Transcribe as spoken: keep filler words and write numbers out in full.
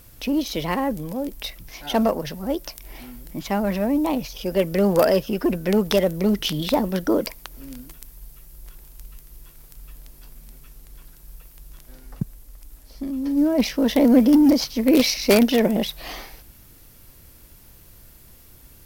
Cheese is hard and white. Oh. Some of it was white, mm-hmm. and some was very nice. If you could blue, if you could blue get a blue cheese, that was good. Mm-hmm. Mm, I suppose I would in this to be the same as the rest.